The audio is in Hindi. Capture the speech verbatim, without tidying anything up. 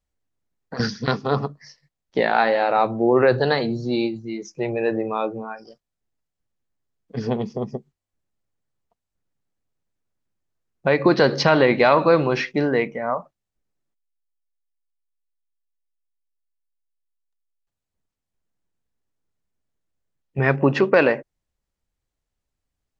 क्या यार, आप बोल रहे थे ना इजी इजी, इसलिए मेरे दिमाग में आ गया। भाई कुछ अच्छा लेके आओ, कोई मुश्किल लेके आओ। मैं पूछूं पहले।